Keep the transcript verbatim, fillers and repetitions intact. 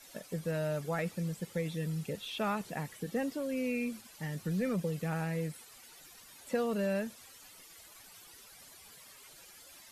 the wife in this equation gets shot accidentally and presumably dies. Tilda